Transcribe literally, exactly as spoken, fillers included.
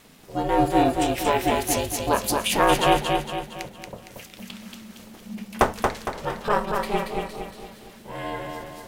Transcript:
Lenovo G five eighty laptop charger, Mac power packet, uh,